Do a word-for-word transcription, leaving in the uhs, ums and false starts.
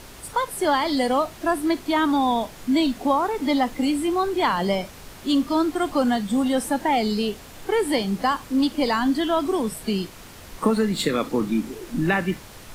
Spazio Ellero trasmettiamo Nel cuore della crisi mondiale. Incontro con Giulio Sapelli. Presenta Michelangelo Agrusti. Cosa diceva Paul Guy? La differenza